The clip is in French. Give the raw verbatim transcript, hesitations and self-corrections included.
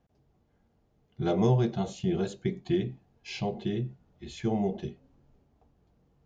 La mort est ainsi respectée, chantée et surmontée.